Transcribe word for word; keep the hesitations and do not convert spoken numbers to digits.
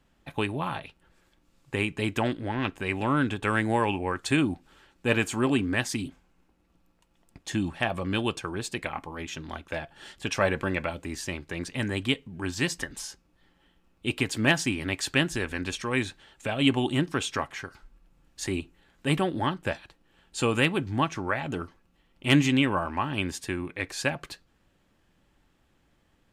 exactly why. They they don't want, they learned during World War Two that it's really messy to have a militaristic operation like that to try to bring about these same things, and they get resistance. It gets messy and expensive and destroys valuable infrastructure. See, they don't want that. So they would much rather engineer our minds to accept